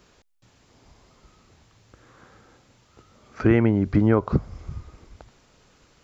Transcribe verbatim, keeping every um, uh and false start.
времени пенек